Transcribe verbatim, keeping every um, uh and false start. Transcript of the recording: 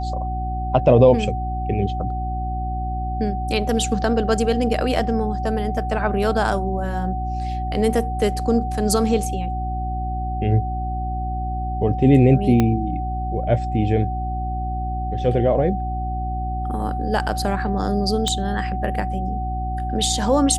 الصراحه، حتى لو ده اوبشن مم. كني مش حابب. مم. يعني انت مش مهتم بالبادي بيلدينج قوي قد ما مهتم ان انت بتلعب رياضه، او آم، ان انت ت- تكون في نظام هيلثي يعني. مم. قلت لي ان انت جميل. وقفتي جيم، مش ناوي ترجعي قريب؟ اه لا بصراحه ما ما اظنش ان انا احب ارجع تاني. مش هو مش